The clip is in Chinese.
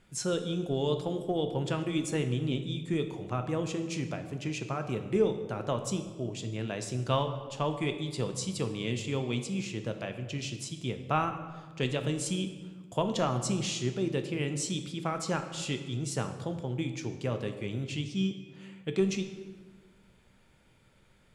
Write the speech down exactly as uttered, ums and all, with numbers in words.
测英国通货膨胀率在明年一月恐怕飙升至百分之十八点六，达到近五十年来新高，超越一九七九年石油危机时的百分之十七点八。专家分析，狂涨近十倍的天然气批发价是影响通膨率主要的原因之一。而根据